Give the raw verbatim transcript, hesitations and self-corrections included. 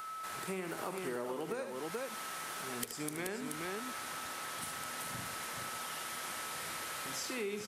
pan up pan here a little bit, a little bit, and zoom in, zoom in, and see.